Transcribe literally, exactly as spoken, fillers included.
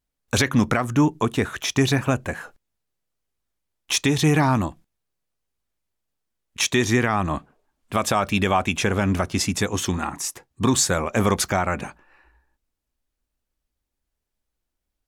Řeknu pravdu o těch čtyřech letech. Čtyři ráno. Čtyři ráno. dvacátého devátého června dva tisíce osmnáct. Brusel, Evropská rada.